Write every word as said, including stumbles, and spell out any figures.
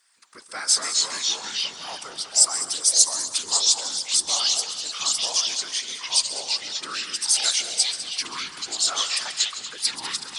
With fascination, authors, scientists, scientists, spies, and hostage negotiators during these discussions, jury pulls out tactical bits of wisdom